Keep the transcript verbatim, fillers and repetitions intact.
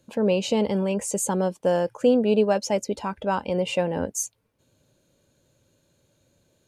information and links to some of the clean beauty websites we talked about in the show notes.